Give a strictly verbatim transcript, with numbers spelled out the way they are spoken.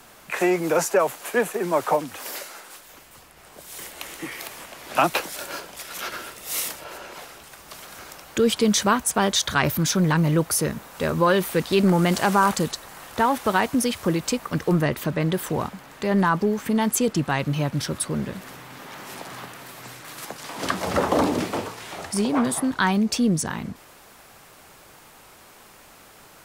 kriegen, dass der auf Pfiff immer kommt. Ab. Durch den Schwarzwald streifen schon lange Luchse. Der Wolf wird jeden Moment erwartet. Darauf bereiten sich Politik und Umweltverbände vor. Der NABU finanziert die beiden Herdenschutzhunde. Sie müssen ein Team sein.